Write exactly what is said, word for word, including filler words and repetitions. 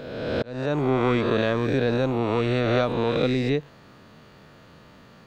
रंजन गोगोई को, न्यायमूर्ति रंजन गोगोई है, भी आप नोट कर लीजिए।